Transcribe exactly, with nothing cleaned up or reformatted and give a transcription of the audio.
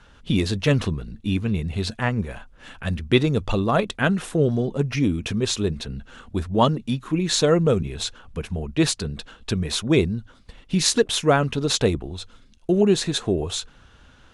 He is a gentleman even in his anger, and bidding a polite and formal adieu to Miss Linton, with one equally ceremonious but more distant to Miss Wynne, he slips round to the stables, orders his horse,